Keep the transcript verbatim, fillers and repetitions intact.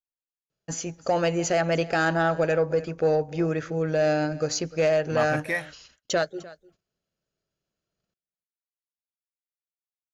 Sit comedy, sai, americana, quelle robe tipo Beautiful, eh, Gossip Girl, Ma eh, perché? cioè tu-